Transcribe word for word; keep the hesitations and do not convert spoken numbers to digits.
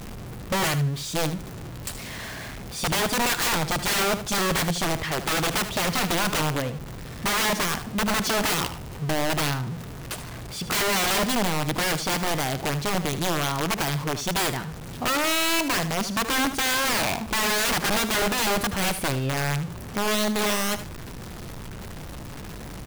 男性。是我即摆还有一招招男性的态度，你甲听这电话电话，无安啥，你把招到无啦。是讲啊，我今日日本有社会内观众朋友啊，我要甲因回死你啦。哦，原来是要讲招哦，对啊，我感觉讲你有做歹势啊，对啊对啊。